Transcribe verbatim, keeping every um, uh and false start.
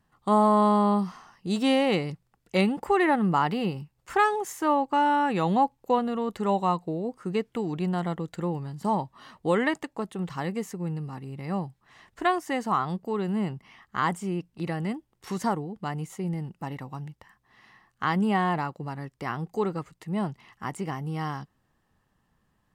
어, 이게 앵콜이라는 말이 프랑스어가 영어권으로 들어가고 그게 또 우리나라로 들어오면서 원래 뜻과 좀 다르게 쓰고 있는 말이래요. 프랑스에서 앙꼬르는 아직이라는 부사로 많이 쓰이는 말이라고 합니다. 아니야 라고 말할 때 앙꼬르가 붙으면 아직 아니야.